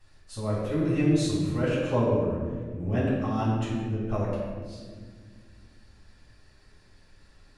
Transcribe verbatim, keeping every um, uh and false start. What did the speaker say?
So I threw him some fresh clover and went on to the pelicans.